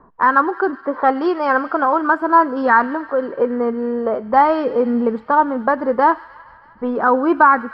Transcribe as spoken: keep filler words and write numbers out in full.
انا ممكن تخليني يعني ممكن اقول مثلا يعلمكم ال- ان ال- ده اللي بيشتغل من بدري ده بيقويه بعد